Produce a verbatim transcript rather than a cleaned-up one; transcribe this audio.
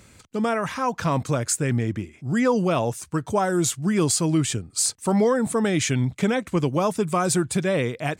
no matter how complex they may be. Real wealth requires real solutions. For more information, connect with a wealth advisor today at